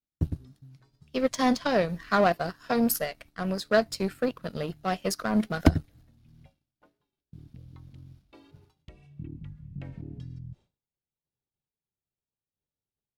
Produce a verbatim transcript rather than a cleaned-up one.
He returned home, however, homesick, and was read to frequently by his grandmother.